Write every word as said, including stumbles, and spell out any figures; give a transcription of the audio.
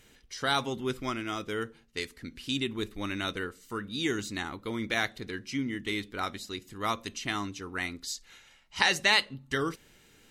traveled with one another. They've competed with one another for years now, going back to their junior days, but obviously throughout the challenger ranks. Has that dearth